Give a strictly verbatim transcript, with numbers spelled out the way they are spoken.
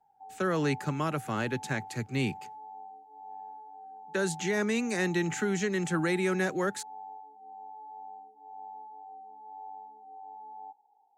Thoroughly commodified attack technique. Does jamming and intrusion into radio networks